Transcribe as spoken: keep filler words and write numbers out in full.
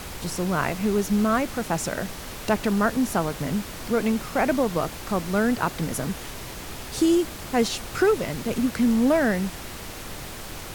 just alive, who was my professor, Doctor Martin Seligman, wrote an incredible book called Learned Optimism. He has proven that you can learn